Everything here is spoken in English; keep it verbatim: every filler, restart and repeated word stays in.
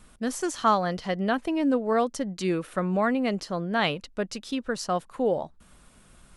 Missus Holland had nothing in the world to do from morning until night but to keep herself cool.